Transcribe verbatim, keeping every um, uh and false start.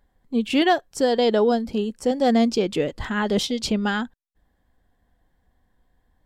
你觉得这类的问题真的能解决他的事情吗？